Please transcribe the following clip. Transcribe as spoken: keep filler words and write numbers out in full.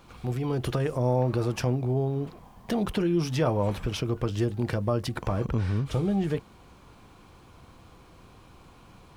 Mówimy tutaj o gazociągu, tym, który już działa od pierwszego października, Baltic Pipe. Mhm. Czy on będzie w